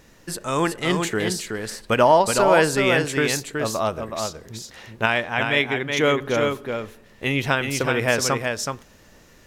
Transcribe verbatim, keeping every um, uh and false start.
his own, his interest, own interest, but also, but also as the as interest, interest of others. Of others. Now, I, I, now, make, I a make a joke, joke of, of anytime, anytime somebody has somebody some, has something